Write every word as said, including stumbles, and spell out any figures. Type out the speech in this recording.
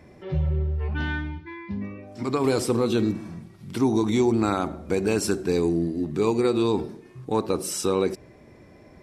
Pa dobro, ja sam rođen drugog juna pedesete u, u Beogradu. Otac Aleks